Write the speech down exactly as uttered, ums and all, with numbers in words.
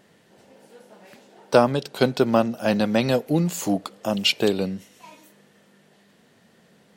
Damit könnte man eine Menge Unfug anstellen.